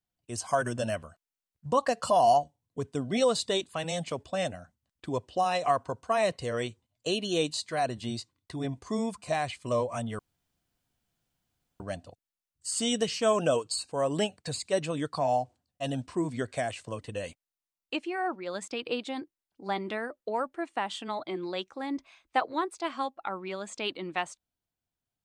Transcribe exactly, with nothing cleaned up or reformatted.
is harder than ever. Book a call with the Real Estate Financial Planner to apply our proprietary eighty-eight strategies to improve cash flow on your rental. See the show notes for a link to schedule your call and improve your cash flow today. If you're a real estate agent, lender, or professional in Lakeland that wants to help our real estate investors